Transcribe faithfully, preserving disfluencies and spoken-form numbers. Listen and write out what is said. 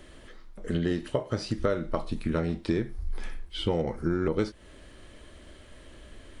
Les trois principales particularités sont le respect